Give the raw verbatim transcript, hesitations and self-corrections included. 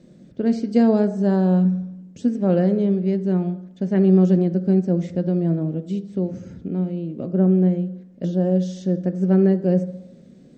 która się działa za przyzwoleniem, wiedzą, czasami może nie do końca uświadomioną rodziców, no i ogromnej rzeszy tak zwanego